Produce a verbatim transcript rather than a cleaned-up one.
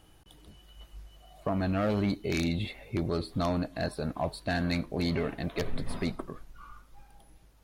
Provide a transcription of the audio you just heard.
From an early age he was known as an outstanding leader and gifted speaker.